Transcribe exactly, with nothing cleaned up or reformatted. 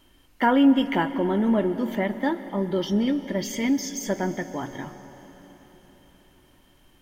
Cal indicar com a número d'oferta el dos mil tres-cents setanta-quatre.